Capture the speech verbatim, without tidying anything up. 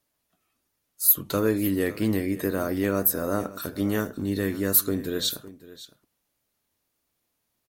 Zutabegileekin egitera ailegatzea da, jakina, nire egiazko interesa.